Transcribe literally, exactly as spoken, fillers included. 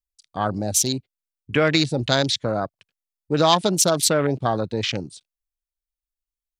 are messy, dirty, sometimes corrupt, with often self serving politicians.